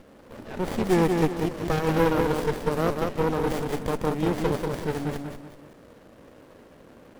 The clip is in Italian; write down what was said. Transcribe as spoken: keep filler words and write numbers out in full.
È possibile che Paolo l'avesse sparato e poi l'avesse buttato via se la fosse rimessa?